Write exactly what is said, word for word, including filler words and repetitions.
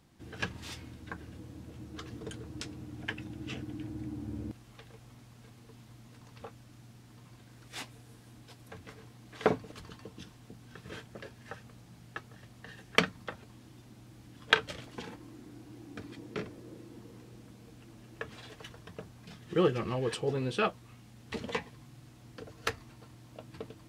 Really don't know what's holding this up.